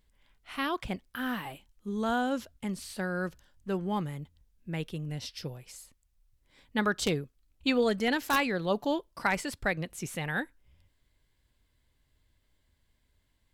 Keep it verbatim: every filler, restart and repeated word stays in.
How can I love and serve the woman making this choice? Number two, you will identify your local crisis pregnancy center.